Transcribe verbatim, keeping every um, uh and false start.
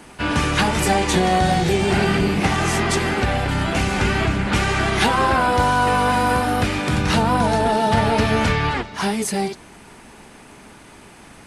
在这里，还在。